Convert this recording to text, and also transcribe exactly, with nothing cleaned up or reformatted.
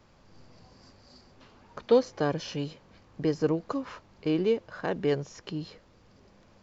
кто старший безруков или хабенский